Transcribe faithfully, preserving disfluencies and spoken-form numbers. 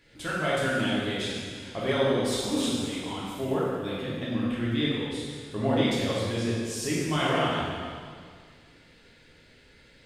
Turn-by-turn navigation, available exclusively on Ford, Lincoln, and Mercury vehicles. For more details, visit Sync My Ride.